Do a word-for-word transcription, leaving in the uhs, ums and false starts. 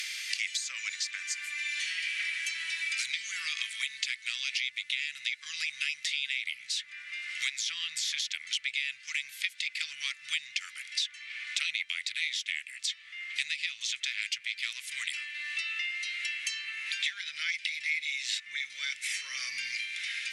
became so inexpensive. The new era of wind technology began in the early nineteen eighties, when Zahn Systems began putting fifty kilowatt wind turbines, tiny by today's standards, in the hills of Tehachapi, California. During the nineteen eighties, we went from